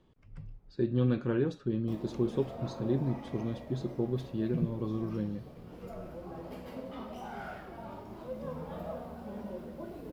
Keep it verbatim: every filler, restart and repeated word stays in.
Соединенное Королевство имеет и свой собственный солидный и послужной список в области ядерного разоружения.